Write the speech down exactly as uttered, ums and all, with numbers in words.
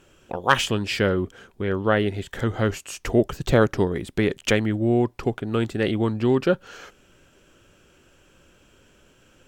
a wrestling show where Ray and his co-hosts talk the territories, be it Jamie Ward talking nineteen eighty-one Georgia,